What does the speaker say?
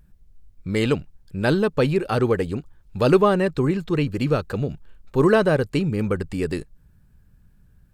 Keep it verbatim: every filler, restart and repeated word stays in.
மேலும், நல்ல பயிர் அறுவடையும், வலுவான தொழில்துறை விரிவாக்கமும் பொருளாதாரத்தை மேம்படுத்தியது.